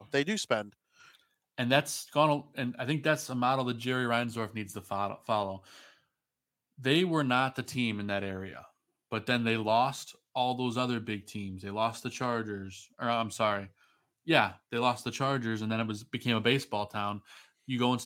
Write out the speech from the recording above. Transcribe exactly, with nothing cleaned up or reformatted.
They do spend. And that's gone, and I think that's a model that Jerry Reinsdorf needs to follow. They were not the team in that area, but then they lost all those other big teams. They lost the Chargers, or I'm sorry. Yeah, they lost the Chargers, and then it was became a baseball town. You go and